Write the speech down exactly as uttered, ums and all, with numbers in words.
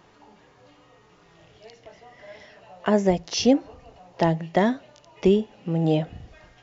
а зачем тогда ты мне